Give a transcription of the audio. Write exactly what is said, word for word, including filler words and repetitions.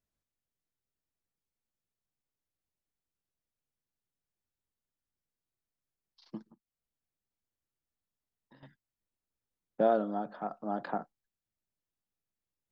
فعلا معاك حق، معاك حق.